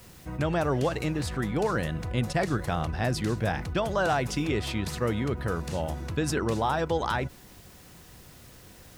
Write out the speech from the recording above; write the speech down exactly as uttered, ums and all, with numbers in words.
No matter what industry you're in, Integricom has your back. Don't let I T issues throw you a curveball. Visit Reliable I T.